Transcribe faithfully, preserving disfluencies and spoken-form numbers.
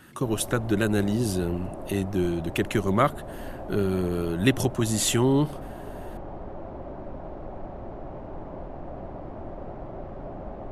Encore au stade de l'analyse et de, de quelques remarques, euh, les propositions...